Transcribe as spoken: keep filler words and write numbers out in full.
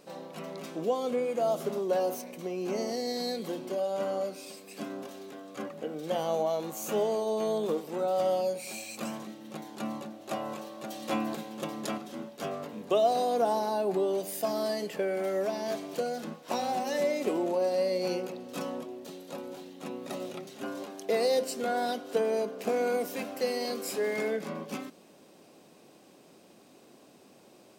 wandered off and left me in the dust, and now I'm full of rust. But I will find her at the hideaway. It's not the perfect answer,